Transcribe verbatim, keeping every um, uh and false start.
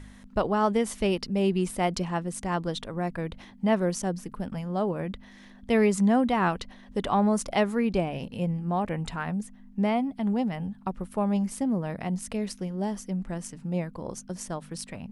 But while this fate may be said to have established a record never subsequently lowered, there is no doubt that almost every day in modern times, men and women are performing similar and scarcely less impressive miracles of self-restraint.